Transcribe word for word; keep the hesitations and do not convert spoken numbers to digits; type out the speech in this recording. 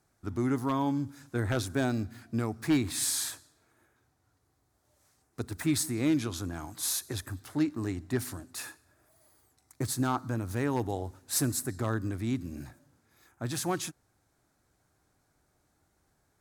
the boot of Rome, there has been no peace. But the peace the angels announce is completely different. It's not been available since the Garden of Eden. I just want you